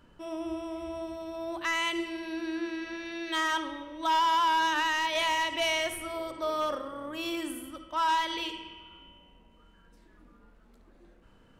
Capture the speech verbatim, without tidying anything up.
أن الله يبسط الرزق